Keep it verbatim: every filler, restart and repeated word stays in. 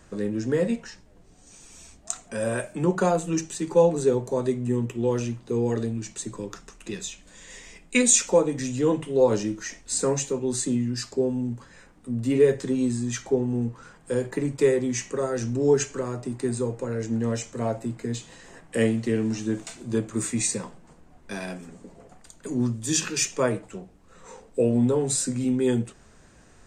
Além dos médicos. Uh, no caso dos psicólogos, é o Código Deontológico da Ordem dos Psicólogos Portugueses. Esses códigos deontológicos são estabelecidos como diretrizes, como uh, critérios para as boas práticas ou para as melhores práticas em termos de, de profissão. Um, o desrespeito ou o não seguimento